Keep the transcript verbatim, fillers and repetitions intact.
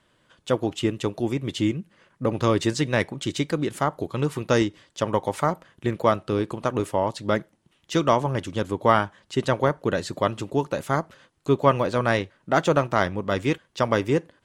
trong cuộc chiến chống covid mười chín. Đồng thời, chiến dịch này cũng chỉ trích các biện pháp của các nước phương Tây, trong đó có Pháp, liên quan tới công tác đối phó dịch bệnh. Trước đó vào ngày Chủ nhật vừa qua, trên trang web của Đại sứ quán Trung Quốc tại Pháp, cơ quan ngoại giao này đã cho đăng tải một bài viết. Trong bài viết,